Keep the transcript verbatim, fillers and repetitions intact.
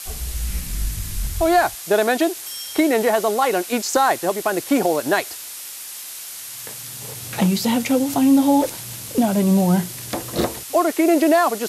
Oh yeah, did I mention? Key Ninja has a light on each side to help you find the keyhole at night. I used to have trouble finding the hole. Not anymore. Order Key Ninja now for just